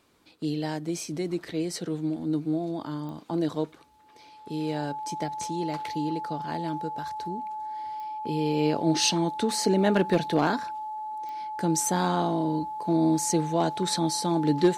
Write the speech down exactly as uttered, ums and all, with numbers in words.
Il a décidé de créer ce mouvement en, en Europe. Et euh, petit à petit, il a créé les chorales un peu partout. Et on chante tous les mêmes répertoires. Comme ça, qu'on se voit tous ensemble deux